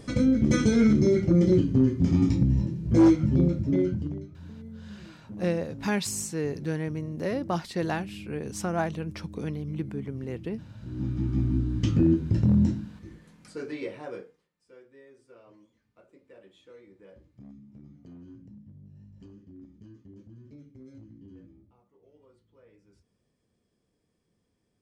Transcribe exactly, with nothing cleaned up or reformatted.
Ee, Pers döneminde bahçeler sarayların çok önemli bölümleri. So there you have it. So there's um I think that would show you that after all those plays